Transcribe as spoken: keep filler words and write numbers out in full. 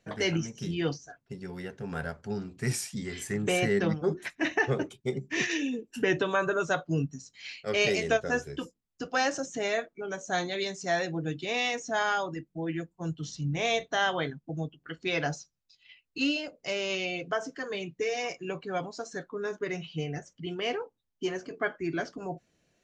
Déjame que, Deliciosa. que yo voy a tomar apuntes y es en Ve, serio. tom- Ok, ve tomando los apuntes. ok, Eh, entonces, tú, entonces. tú puedes hacer la lasaña bien sea de boloñesa o de pollo con tocineta, bueno, como tú prefieras. Y eh, básicamente lo que vamos a hacer con las berenjenas, primero tienes que partirlas como